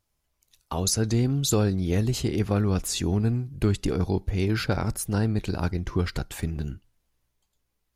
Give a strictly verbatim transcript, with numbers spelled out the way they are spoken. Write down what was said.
Außerdem sollen jährliche Evaluationen durch die Europäische Arzneimittelagentur stattfinden.